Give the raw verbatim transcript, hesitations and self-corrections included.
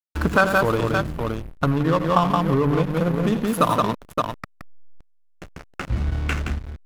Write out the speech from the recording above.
successfully, and your palm will make a beep sound.